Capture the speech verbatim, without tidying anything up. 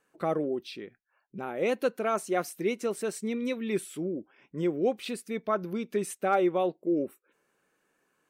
Короче, на этот раз я встретился с ним не в лесу, не в обществе подвытой стаи волков,